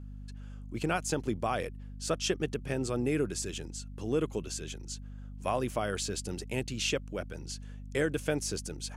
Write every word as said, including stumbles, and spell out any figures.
We cannot simply buy it. Such shipment depends on NATO decisions, political decisions, volley fire systems, anti-ship weapons, air defense systems,